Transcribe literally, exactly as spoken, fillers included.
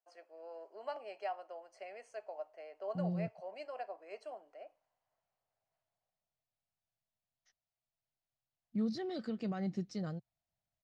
가지고 음악 얘기하면 너무 재밌을 것 같아. 너는 음. 왜 거미 노래가 왜 좋은데? 요즘에 그렇게 많이 듣진 않,